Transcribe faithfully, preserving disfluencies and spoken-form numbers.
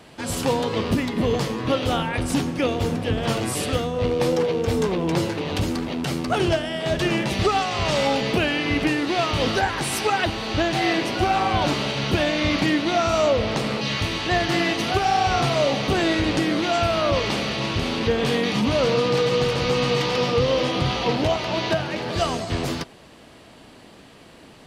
As for the people who like to go down slow, let it roll, baby, roll. That's right, let it roll, baby, roll. Let it roll, baby, roll. Let it roll all night long.